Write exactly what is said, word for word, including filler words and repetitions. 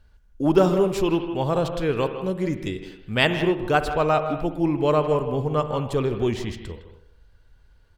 উদাহরণস্বরূপ, মহারাষ্ট্রের রত্নগিরিতে ম্যানগ্রোভ গাছপালা উপকূল বরাবর মোহনা অঞ্চলের বৈশিষ্ট্য।